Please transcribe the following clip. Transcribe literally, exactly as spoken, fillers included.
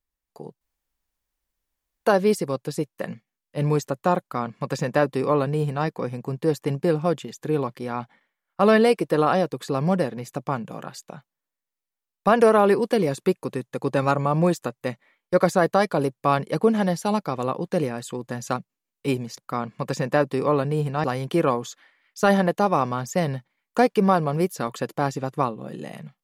Tai viisi vuotta sitten. En muista tarkkaan, mutta sen täytyy olla niihin aikoihin, kun työstin Bill Hodges-trilogiaa. Aloin leikitellä ajatuksella modernista Pandorasta. Pandora oli utelias pikkutyttö, kuten varmaan muistatte, joka sai taikalippaan, ja kun hänen salakaavalla uteliaisuutensa, ihmiskaan, mutta sen täytyy olla niihin lajin kirous, sai hänet avaamaan sen, kaikki maailman vitsaukset pääsivät valloilleen.